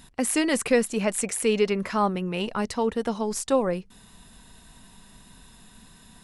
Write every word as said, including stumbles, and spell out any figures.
As soon as Kirsty had succeeded in calming me, I told her the whole story.